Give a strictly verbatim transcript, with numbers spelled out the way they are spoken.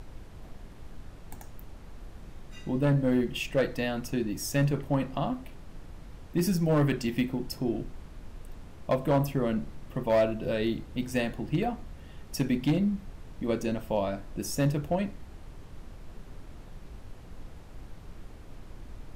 We'll then move straight down to the center point arc. This is more of a difficult tool. I've gone through and provided an example here. To begin, you identify the center point.